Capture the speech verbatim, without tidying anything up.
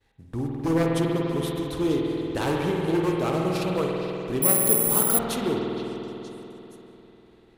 ডুব দেওয়ার জন্য প্রস্তুত হয়ে ডাইভিং বোর্ডে দাঁড়ানোর সময় প্রেমার তো পা কাঁপছিল।